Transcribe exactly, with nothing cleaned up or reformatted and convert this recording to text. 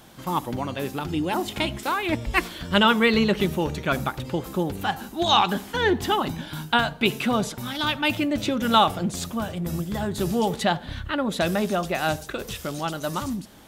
Far from one of those lovely Welsh cakes, are you? And I'm really looking forward to going back to Porthcawl for, wow, the third time. Uh, because I like making the children laugh and squirting them with loads of water. And also, maybe I'll get a cwtch from one of the mums.